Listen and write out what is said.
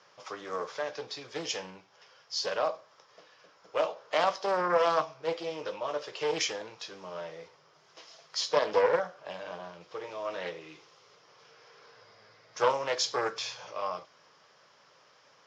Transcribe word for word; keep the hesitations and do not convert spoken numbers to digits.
for your Phantom two Vision setup. Well, after uh, making the modification to my extender and putting on a Drone Expert uh,